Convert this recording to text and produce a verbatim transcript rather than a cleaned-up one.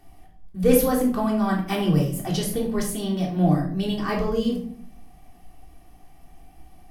This wasn't going on anyways. I just think we're seeing it more, meaning I believe